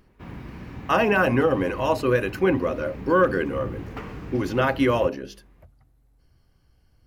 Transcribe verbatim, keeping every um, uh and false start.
Einar Nerman also had a twin brother, Birger Nerman, who was an archaeologist.